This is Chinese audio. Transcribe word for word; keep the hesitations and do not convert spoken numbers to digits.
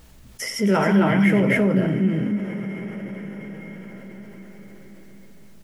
是老人老人受受的，嗯。